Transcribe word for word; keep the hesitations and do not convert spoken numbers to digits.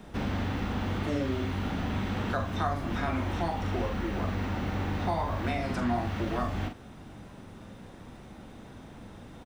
กูกับความสัมพันธ์ครอบครัวกูอะพ่อกับแม่จะมองกูว่า